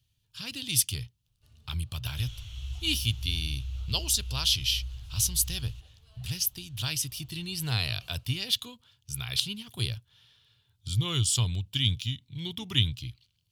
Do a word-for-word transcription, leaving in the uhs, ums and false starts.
Хайде, Лиске. Ами падарят? Ихи ти, много се плашиш. Аз съм с тебе. двеста и двайсет хитрини зная. А ти, Ешко, знаеш ли някоя? Зная само тринки, но добринки.